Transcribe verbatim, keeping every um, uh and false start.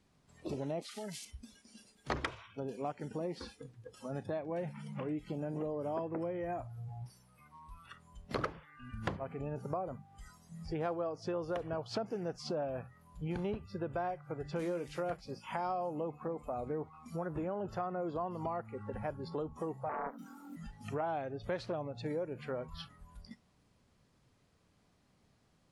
to the next one. Let it lock in place, run it that way, or you can unroll it all the way out, lock it in at the bottom. See how well it seals up? Now, something that's uh, unique to the back for the Toyota trucks is how low profile. They're one of the only tonneaus on the market that have this low profile ride, especially on the Toyota trucks.